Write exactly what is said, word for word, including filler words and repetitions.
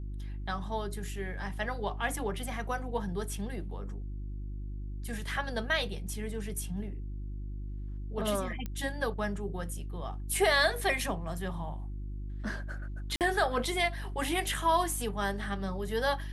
然后就是哎，反正我，而且我之前还关注过很多情侣博主，就是他们的卖点其实就是情侣。我之前还真的关注过几个，嗯、全分手了，最后。真的，我之前我之前超喜欢他们，我觉得